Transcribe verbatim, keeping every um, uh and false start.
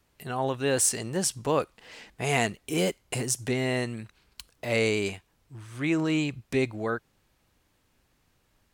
in all of this, in this book, man, it has been a really big work.